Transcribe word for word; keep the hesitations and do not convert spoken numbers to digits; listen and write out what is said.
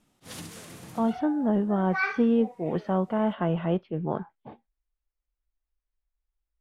外甥女話知湖秀街係喺屯門